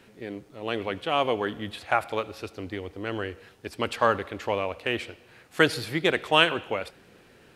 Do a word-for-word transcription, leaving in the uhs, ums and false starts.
In a language like Java, where you just have to let the system deal with the memory, it's much harder to control allocation. For instance, if you get a client request,